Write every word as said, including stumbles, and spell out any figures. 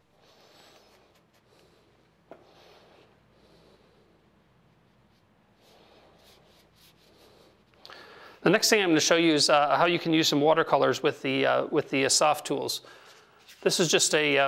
The next thing I'm going to show you is uh, how you can use some watercolors with the, uh, with the uh, soft tools. This is just a, uh,